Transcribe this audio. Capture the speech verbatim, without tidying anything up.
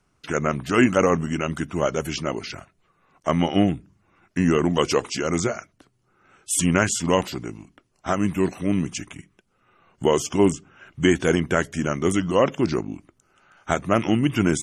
کردم جایی قرار بگیرم که تو هدفش نباشم. اما اون این یارو قاچاقچیه رو زد. سینه‌اش سوراخ شده بود. همینطور خون میچکید. واسکوز بهترین تک تیرانداز گارد کجا بود؟ حتما اون میتونست